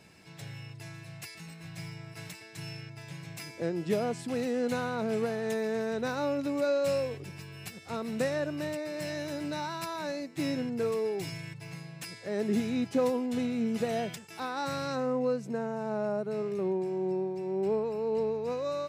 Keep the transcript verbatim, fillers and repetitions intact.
And just when I ran out of the road, I met a man I didn't know, and he told me that I was not alone.